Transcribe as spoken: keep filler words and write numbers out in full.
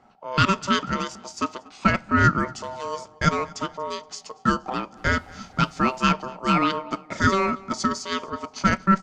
Uh, you take really specific hardware or to use other techniques to open it up. Like for example, wearing the color associated with the chakra